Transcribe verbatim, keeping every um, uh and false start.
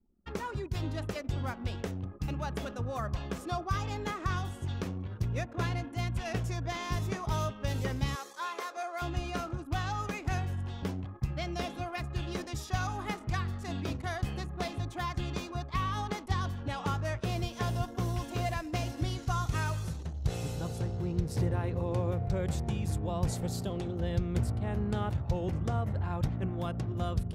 No, you didn't just interrupt me. And what's with the warble? Snow White in the house. You're quite a dancer, too bad you opened your mouth. I have a Romeo who's well rehearsed. Then there's the rest of you, the show has got to be cursed. This play's a tragedy without a doubt. Now are there any other fools here to make me fall out? With love's like wings did I o'er-perch these walls, for stony limits cannot hold love out. And what love